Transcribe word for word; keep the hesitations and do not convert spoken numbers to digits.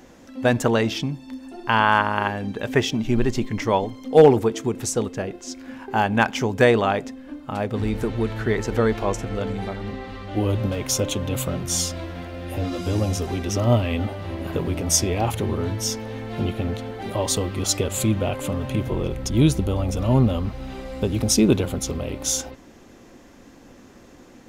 ventilation and efficient humidity control, all of which wood facilitates, and natural daylight, I believe that wood creates a very positive learning environment. Wood makes such a difference in the buildings that we design that we can see afterwards, and you can also just get feedback from the people that use the buildings and own them, that you can see the difference it makes.